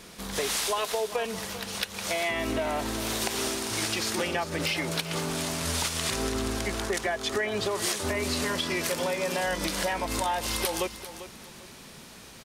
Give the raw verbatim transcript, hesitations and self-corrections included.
They flop open, and uh, you just lean up and shoot. They've got screens over your face here, so you can lay in there and be camouflaged, still look